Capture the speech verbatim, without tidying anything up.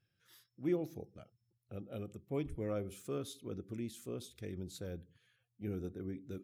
We all thought that. And, and at the point where I was first, where the police first came and said, you know, that, they were, that